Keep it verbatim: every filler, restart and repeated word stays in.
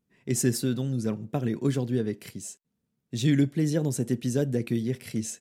Et c'est ce dont nous allons parler aujourd'hui avec Chris. J'ai eu le plaisir dans cet épisode d'accueillir Chris,